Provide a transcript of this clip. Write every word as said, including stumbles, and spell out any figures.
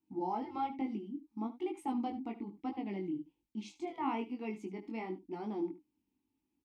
Walmart ಅಲ್ಲಿ ಮಕ್ಳಿಗೆ ಸಂಬಂಧಪಟ್ಟ ಉತ್ಪನ್ನಗಳಲ್ಲಿ ಇಷ್ಟೆಲ್ಲ ಆಯ್ಕೆಗಳು ಸಿಗತ್ವೆ ಅಂತ ನಾನು